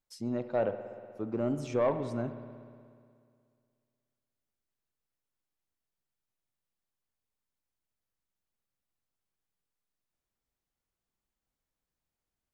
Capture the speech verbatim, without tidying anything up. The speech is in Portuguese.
Sim, né, cara? Foi grandes jogos, né?